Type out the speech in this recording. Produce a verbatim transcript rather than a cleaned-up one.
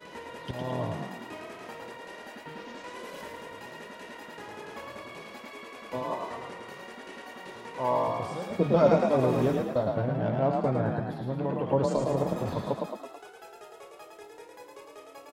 아. كنت بقى ده الاولويات بقى، فاهم يعني. انا اصلا كنت زمان برضه حوار السقف ده كنت مخطط